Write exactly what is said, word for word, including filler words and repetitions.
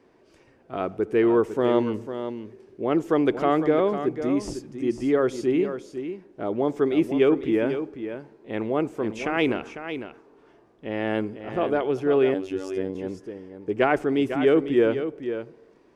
Uh, but they were, uh, but from, they were from one from the one Congo, from the, Congo the, D the D R C, the D R C uh, one from uh, Ethiopia, one from Ethiopia, and one from and China. One from China. And, and I thought that was really, that interesting. Was really interesting. And, and the guy from, the Ethiopia, guy from Ethiopia